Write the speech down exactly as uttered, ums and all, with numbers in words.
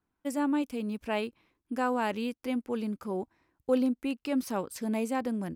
नैरोजा मायथाइनिफ्राय गावारि ट्रेम्प'लिनखौ अलिम्पिक गेम्सआव सोनाय जादोंमोन।